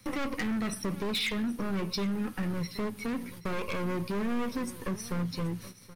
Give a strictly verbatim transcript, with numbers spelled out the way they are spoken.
State under sedation or a general anesthetic by a radiologist or surgeon.